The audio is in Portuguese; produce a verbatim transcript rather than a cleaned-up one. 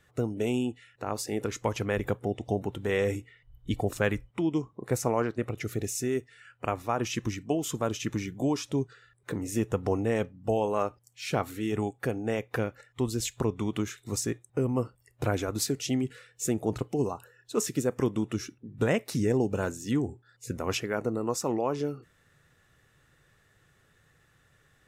também, tá? Você entra esporte américa ponto com ponto b r e confere tudo o que essa loja tem para te oferecer, para vários tipos de bolso, vários tipos de gosto, camiseta, boné, bola, chaveiro, caneca, todos esses produtos que você ama trajar do seu time, você encontra por lá. Se você quiser produtos Black Yellow Brasil, você dá uma chegada na nossa loja